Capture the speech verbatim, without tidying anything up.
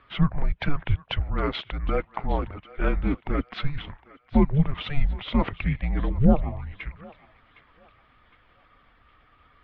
certainly tempted to rest in that climate and at that season, but would have seemed suffocating in a warmer region.